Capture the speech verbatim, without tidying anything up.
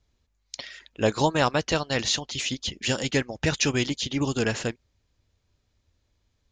La grand-mère maternelle scientifique vient également perturber l'équilibre de la famille.